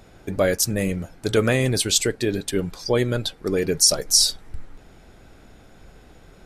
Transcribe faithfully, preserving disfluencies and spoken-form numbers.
By its name, the domain is restricted to employment-related sites.